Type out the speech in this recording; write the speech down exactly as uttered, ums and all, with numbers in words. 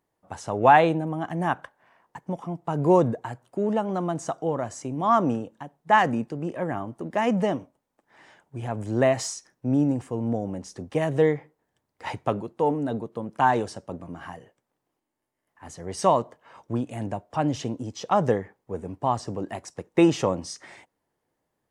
Pasaway ng mga anak at mukhang pagod at kulang naman sa oras si mommy at daddy to be around to guide them. We have less meaningful moments together kahit pagutom na gutom tayo sa pagmamahal. As a result, we end up punishing each other with impossible expectations